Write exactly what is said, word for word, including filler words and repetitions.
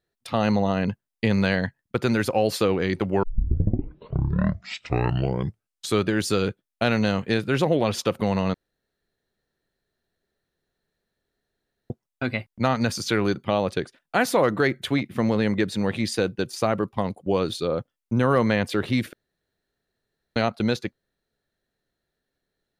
timeline in there, but then there's also a the world timeline. So there's a I don't know. It, there's a whole lot of stuff going on. Okay. Not necessarily the politics. I saw a great tweet from William Gibson where he said that Cyberpunk was a neuromancer. He optimistic.